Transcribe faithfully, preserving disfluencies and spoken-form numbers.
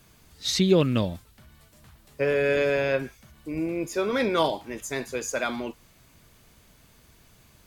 Sì o no? Eh, secondo me no, nel senso che sarà molto